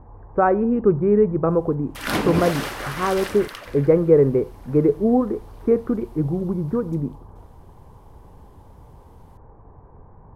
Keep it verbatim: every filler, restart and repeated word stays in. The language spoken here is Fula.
so a yehi to jeereji Bamako ɗi to Mali a haalete e jangere nde gueɗe uurɗe cettuɗe e guuɓuji joɗɗi ɗi